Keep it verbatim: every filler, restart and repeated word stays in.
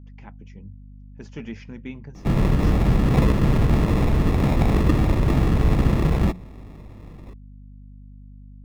to Capuchin has traditionally been considered.